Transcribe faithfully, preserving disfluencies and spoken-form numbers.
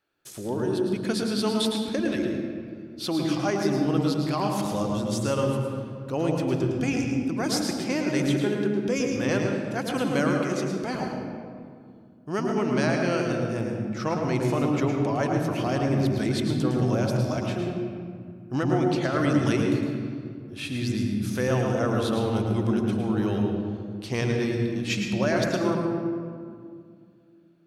For it is because of his own stupidity. So he hides in one of his golf clubs instead of going to a debate. The rest of the candidates are going to debate, man. That's what America is about. Remember when MAGA and, and Trump made fun of Joe Biden for hiding in his basement during the last election? Remember when Carrie Lake, she's the failed Arizona gubernatorial candidate, she blasted her